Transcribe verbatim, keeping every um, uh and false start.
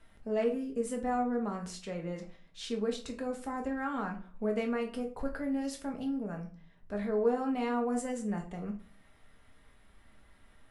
Lady Isabel remonstrated. She wished to go farther on, where they might get quicker news from England, but her will now was as nothing.